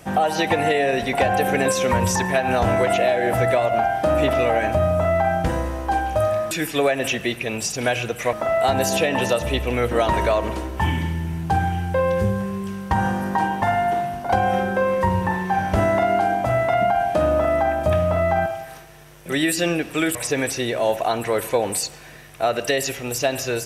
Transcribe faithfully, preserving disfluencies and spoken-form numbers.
As you can hear, you get different instruments depending on which area of the garden people are in. Two low energy beacons to measure the pro and this changes as people move around the garden. We're using Bluetooth proximity of Android phones. Uh, the data from the sensors